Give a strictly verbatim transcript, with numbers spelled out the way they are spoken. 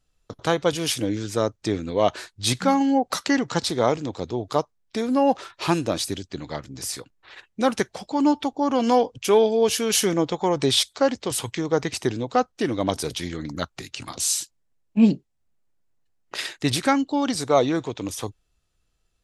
タイパ重視のユーザーっていうのは、時間をかける価値があるのかどうかっていうのを判断しているっていうのがあるんですよ。なので、ここのところの情報収集のところでしっかりと訴求ができているのかっていうのがまずは重要になっていきます。はい。で、時間効率が良いことの訴